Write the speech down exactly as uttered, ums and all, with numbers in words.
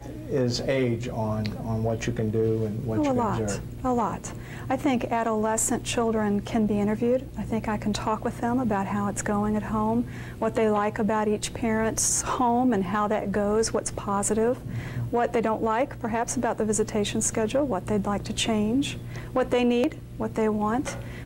is age on, on what you can do and what oh, you can a lot, observe? A lot. I think adolescent children can be interviewed. I think I can talk with them about how it's going at home, what they like about each parent's home and how that goes, what's positive, what they don't like, perhaps about the visitation schedule, what they'd like to change, what they need, what they want.